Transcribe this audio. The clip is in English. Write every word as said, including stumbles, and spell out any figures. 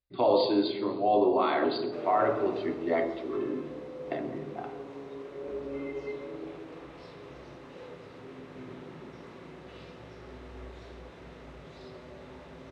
pulses from all the wires, the particle trajectory, and uh,